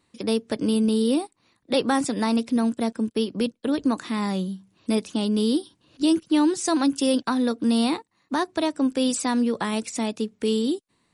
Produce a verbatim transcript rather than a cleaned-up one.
ក្តីពិតនានាដែលបានសម្ដែងនៅក្នុងព្រះគម្ពីរប៊ីតរួចមកហើយនៅថ្ងៃនេះយើងខ្ញុំសូមអញ្ជើញអស់លោកអ្នកបើកព្រះគម្ពីរសាមយូអែលខ្សែទីពីរ